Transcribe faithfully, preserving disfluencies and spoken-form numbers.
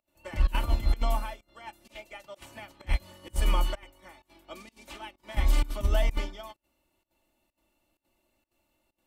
I don't even know how you rap, he ain't got no snapback. It's in my backpack, a mini black Mac, filet mignon.